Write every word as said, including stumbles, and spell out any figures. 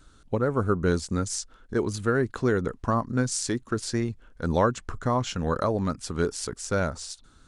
Whatever her business, it was very clear that promptness, secrecy, and large precaution were elements of its success.